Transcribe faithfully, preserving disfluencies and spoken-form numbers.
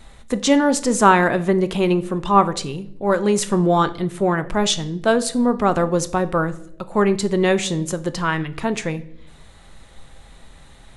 The generous desire of vindicating from poverty, or at least from want and foreign oppression, those whom her brother was by birth, according to the notions of the time and country,